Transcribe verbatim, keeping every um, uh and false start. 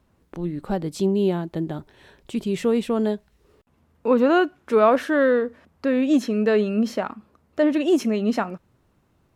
不愉快的经历啊等等，具体说一说呢？我觉得主要是对于疫情的影响，但是这个疫情的影响